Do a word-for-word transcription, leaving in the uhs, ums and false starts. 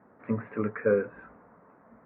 Something still occurs.